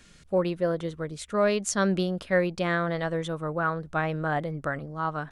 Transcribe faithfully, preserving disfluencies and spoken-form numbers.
forty villages were destroyed, some being carried down and others overwhelmed by mud and burning lava.